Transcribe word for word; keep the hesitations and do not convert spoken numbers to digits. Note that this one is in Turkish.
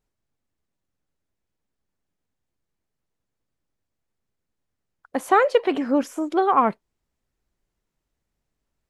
E, Sence peki hırsızlığı